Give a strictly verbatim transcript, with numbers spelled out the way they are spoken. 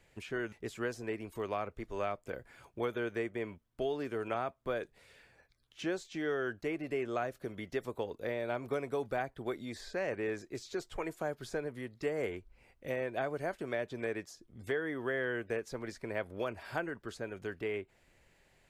I'm sure it's resonating for a lot of people out there, whether they've been bullied or not, but just your day-to-day life can be difficult. And I'm going to go back to what you said, is it's just twenty-five percent of your day. And I would have to imagine that it's very rare that somebody's going to have one hundred percent of their day